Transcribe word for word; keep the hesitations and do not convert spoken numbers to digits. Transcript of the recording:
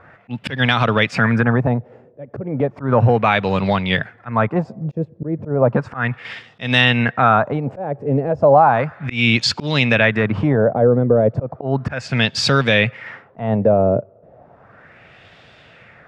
figuring out how to write sermons and everything, that couldn't get through the whole Bible in one year. I'm like, it's, just read through, like, it's fine. And then, uh, in fact, in S L I, the schooling that I did here, I remember I took Old Testament survey, and uh,